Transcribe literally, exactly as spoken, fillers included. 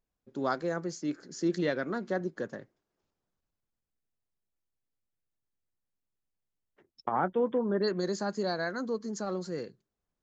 तू आके यहाँ पे सीख सीख लिया करना, क्या दिक्कत है। हाँ तो तो मेरे मेरे साथ ही रह रहा है ना दो तीन सालों से।